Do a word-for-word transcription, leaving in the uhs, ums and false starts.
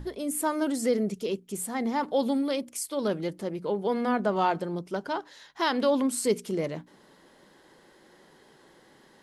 İnsanlar üzerindeki etkisi hani hem olumlu etkisi de olabilir tabii ki o- onlar da vardır mutlaka hem de olumsuz etkileri.